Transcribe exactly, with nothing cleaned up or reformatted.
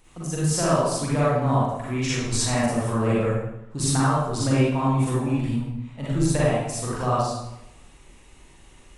Of themselves regard not the creature whose hands are for labor, whose mouth was made only for weeping, and whose banks for clouds.